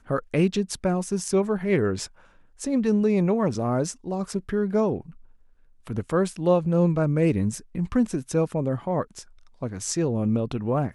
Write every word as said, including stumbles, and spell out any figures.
Her aged spouse's silver hairs seemed in Leonora's eyes locks of pure gold, for the first love known by maidens imprints itself on their hearts like a seal on melted wax.